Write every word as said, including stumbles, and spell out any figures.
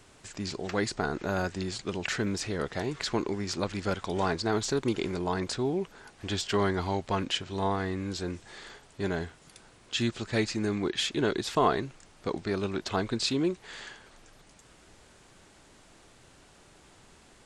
these little waistband, uh, these little trims here, okay? Because I want all these lovely vertical lines. Now, instead of me getting the line tool and just drawing a whole bunch of lines and, you know, duplicating them, which, you know, is fine, but will be a little bit time consuming.